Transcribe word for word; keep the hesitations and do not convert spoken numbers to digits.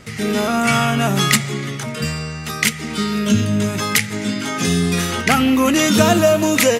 Nana Nanguni gale muge